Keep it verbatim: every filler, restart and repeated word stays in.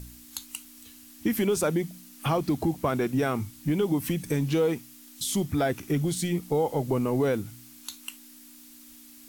If you no sabi how to cook pounded yam, you no go fit enjoy soup like egusi or ogbono well.